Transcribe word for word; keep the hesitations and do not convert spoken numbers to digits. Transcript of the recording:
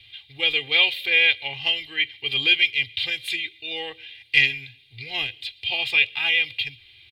whether well-fed or hungry, whether living in plenty or in want. Paul said, I am content